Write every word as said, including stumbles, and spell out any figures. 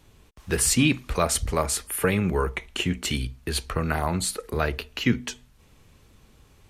The C plus plus framework Qt is pronounced like cute.